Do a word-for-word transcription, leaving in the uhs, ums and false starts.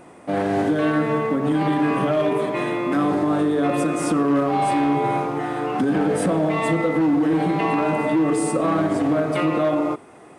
There, when you needed help, now my absence surrounds you. Bitter tones with every waking breath, your sighs went without